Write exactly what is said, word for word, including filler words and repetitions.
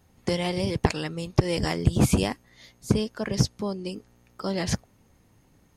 Las elecciones del Parlamento de Galicia se corresponden con las